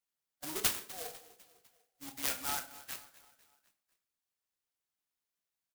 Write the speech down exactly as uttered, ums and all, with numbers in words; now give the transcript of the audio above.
And look before you be a man.